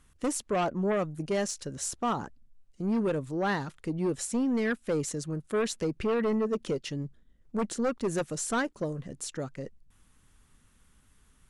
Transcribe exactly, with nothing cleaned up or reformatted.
This brought more of the guests to the spot, and you would have laughed could you have seen their faces when first they peered into the kitchen, which looked as if a cyclone had struck it.